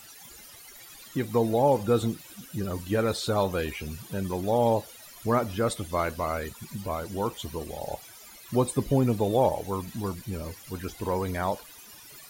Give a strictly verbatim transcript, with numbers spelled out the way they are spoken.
if the law doesn't, you know, get us salvation, and the law, we're not justified by by works of the law, what's the point of the law? We're we're you know we're just throwing out